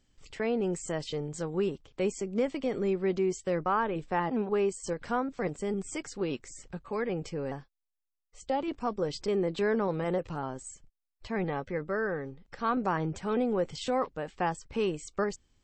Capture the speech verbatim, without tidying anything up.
training sessions a week. They significantly reduce their body fat and waist circumference in six weeks, according to a study published in the journal Menopause. Turn up your burn. Combine toning with short but fast-paced bursts.